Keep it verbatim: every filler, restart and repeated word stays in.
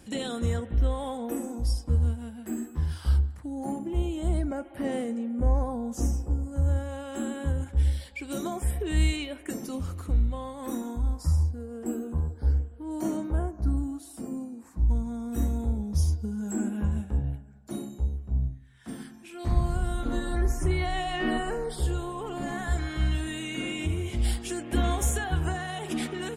Dernière danse pour oublier ma peine immense. Je veux m'enfuir, que tout recommence. Oh ma douce souffrance. Je remue le ciel, le jour, la nuit. Je danse avec le